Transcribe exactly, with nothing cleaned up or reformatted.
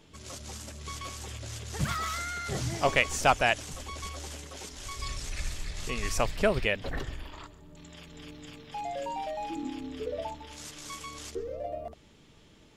Okay, stop that. Getting yourself killed again.